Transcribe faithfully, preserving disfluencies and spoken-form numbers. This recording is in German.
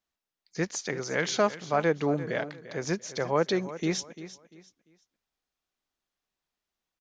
Sitz der Gesellschaft war der Domberg, der Sitz der heutigen Est